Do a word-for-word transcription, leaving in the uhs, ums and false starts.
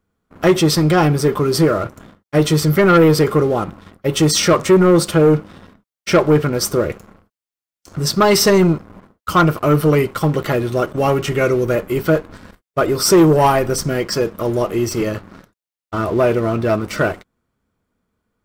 H S in-game is equal to zero. H S Infinity is equal to one. H S Shop General is two. Shop Weapon is three. This may seem kind of overly complicated, like why would you go to all that effort? But you'll see why this makes it a lot easier uh, later on down the track.